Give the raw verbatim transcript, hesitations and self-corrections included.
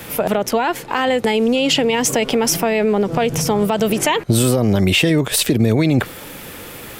Wrocław, ale najmniejsze miasto, jakie ma swoje Monopoly, to są Wadowice. Zuzanna Misiejuk z firmy Winning